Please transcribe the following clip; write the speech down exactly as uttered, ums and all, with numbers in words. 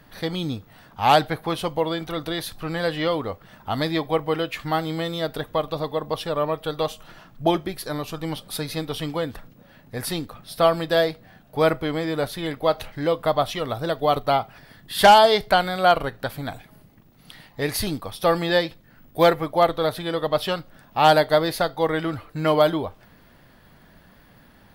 Gemini. Al pescuezo por dentro el tres, Prunella Giouro. A medio cuerpo el ocho, Mani Meni. A tres cuartos de cuerpo cierra marcha el dos, Bullpix en los últimos seiscientos cincuenta. El cinco, Stormy Day. Cuerpo y medio la sigue el cuatro, Loca Pasión. Las de la cuarta ya están en la recta final. El cinco, Stormy Day. Cuerpo y cuarto la sigue Loca Pasión. A la cabeza corre el uno, Novalúa.